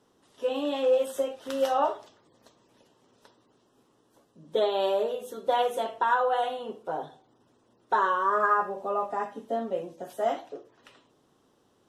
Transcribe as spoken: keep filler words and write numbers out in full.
Quem é esse aqui, ó? dez. O dez é par ou é ímpar? Par. Vou colocar aqui também, tá certo?